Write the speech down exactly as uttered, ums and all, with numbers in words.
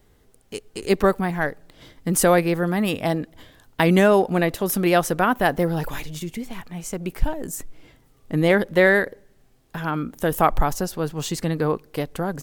it, it broke my heart. And so I gave her money. And I know when I told somebody else about that, they were like, why did you do that? And I said, because. And their their um, their thought process was, well, she's going to go get drugs.